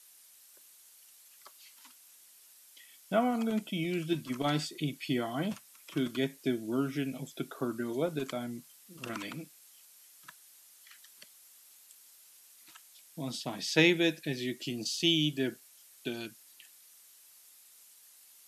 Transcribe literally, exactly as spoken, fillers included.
Now I'm going to use the device A P I to get the version of the Cordova that I'm running. Once I save it, as you can see, the, the